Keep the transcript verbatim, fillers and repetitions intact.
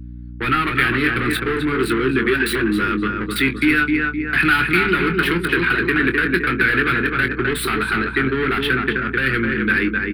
ونعرف يعني ايه ترانسفورمرز وايه اللي بيحصل بالتفصيل فيها. احنا عارفين لو انت شفت الحلقتين اللي فاتت فانت غالبا هتحتاج تبص على الحلقتين دول عشان تبقى فاهم النهايه.